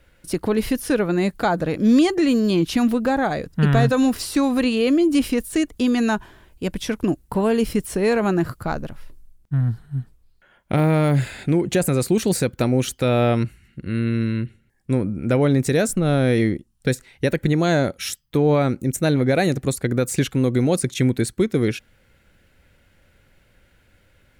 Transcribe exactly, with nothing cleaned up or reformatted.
эти квалифицированные кадры медленнее, чем выгорают. Mm. И поэтому все время дефицит именно, я подчеркну, квалифицированных кадров. Mm-hmm. А, ну, честно, заслушался, потому что, м- ну, довольно интересно. И, то есть я так понимаю, что эмоциональное выгорание — это просто когда ты слишком много эмоций к чему-то испытываешь.